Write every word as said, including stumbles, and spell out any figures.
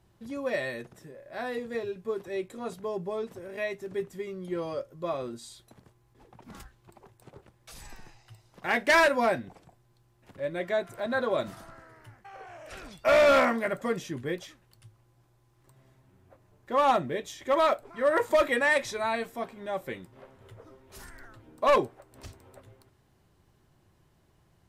Duet. I will put a crossbow bolt right between your balls. I got one! And I got another one. Uh, I'm gonna punch you, bitch. Come on, bitch. Come up. You're a fucking axe and I have fucking nothing. Oh!